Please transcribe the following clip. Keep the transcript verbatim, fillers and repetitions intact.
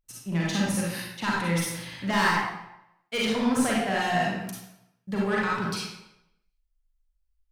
you know, chunks of chapters, that it's almost like the the word opportunity